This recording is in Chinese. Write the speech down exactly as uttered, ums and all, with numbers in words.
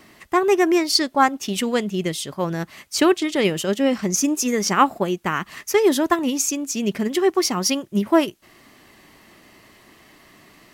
当那个面试官提出问题的时候呢，求职者有时候就会很心急的想要回答，所以有时候当你一心急，你可能就会不小心，你会